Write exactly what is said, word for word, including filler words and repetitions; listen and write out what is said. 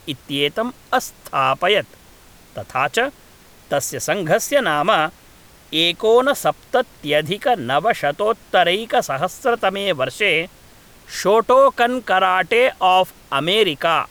इत्येतम् अस्थापयत्, तथा च तस्य सङ्घस्य नाम एकोनसप्तत्यधिकनवशतोत्तरैकसहस्रतमे वर्षे शोटोकन् कराटे आफ् अमेरिका